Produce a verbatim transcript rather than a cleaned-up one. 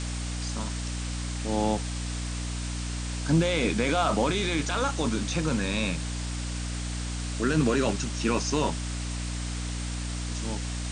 있어. 뭐 근데 내가 머리를 잘랐거든 최근에. 원래는 머리가 엄청 길었어. 그래서